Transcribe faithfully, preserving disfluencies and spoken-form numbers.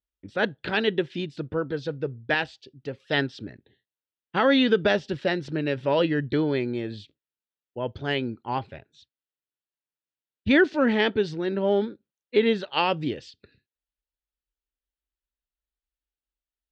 That kind of defeats the purpose of the best defenseman. How are you the best defenseman if all you're doing is, well, playing offense? Here for Hampus Lindholm, it is obvious.